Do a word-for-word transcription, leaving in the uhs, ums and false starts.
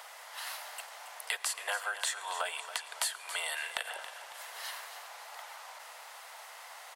It's never too late to mend.